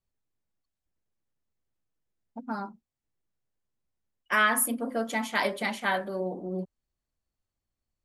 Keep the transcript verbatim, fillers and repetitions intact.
Aham. Ah, sim, porque eu tinha achado, eu tinha achado o